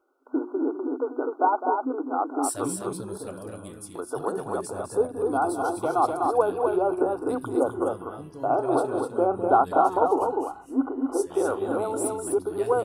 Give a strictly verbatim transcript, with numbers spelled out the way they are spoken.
Saludos a nuestra amable audiencia.